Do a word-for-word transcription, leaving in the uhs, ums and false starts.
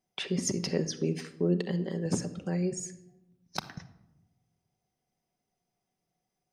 two suitors with food and other supplies.